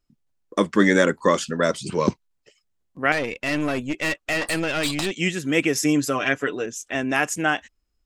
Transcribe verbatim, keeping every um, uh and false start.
of bringing that across in the raps as well. Right, and like you and, and, and like you just, you just make it seem so effortless, and that's not